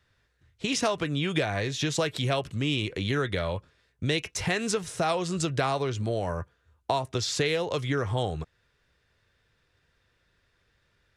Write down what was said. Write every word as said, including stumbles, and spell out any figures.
He's helping you guys, just like he helped me a year ago, make tens of thousands of dollars more off the sale of your home.